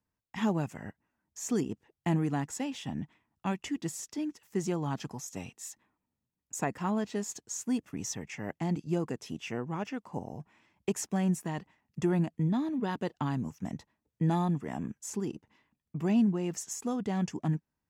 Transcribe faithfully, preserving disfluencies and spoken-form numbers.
However, sleep and relaxation are two distinct physiological states. Psychologist, sleep researcher, and yoga teacher Roger Cole explains that during non-rapid eye movement, non-R E M sleep, brain waves slow down to